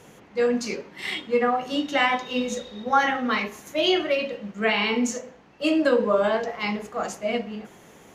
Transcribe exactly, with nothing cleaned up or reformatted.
don't you? You know, Eclat is one of my favorite brands in the world, and of course there have been